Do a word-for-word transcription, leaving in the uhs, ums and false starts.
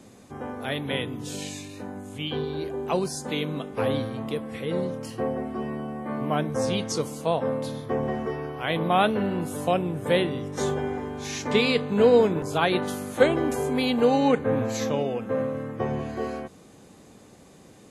Ein Mensch wie aus dem Ei gepellt, man sieht sofort, ein Mann von Welt, steht nun seit fünf Minuten schon